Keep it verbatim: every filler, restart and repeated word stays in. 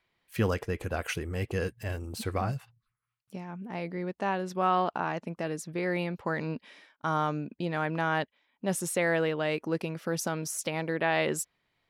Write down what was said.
feel like they could actually make it and survive. Yeah, I agree with that as well. Uh, I think that is very important. Um, you know, I'm not necessarily like looking for some standardized